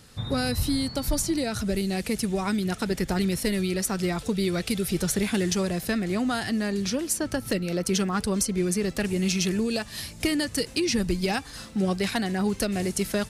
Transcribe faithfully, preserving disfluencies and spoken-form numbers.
وفي تفاصيل أخبارنا، كاتب عام نقابة التعليم الثانوي الأسعد اليعقوبي يؤكد في تصريح للجوهرة فام اليوم أن الجلسة الثانية التي جمعته أمس بوزير التربية نجي جلول كانت إيجابية، موضحا أنه تم الاتفاق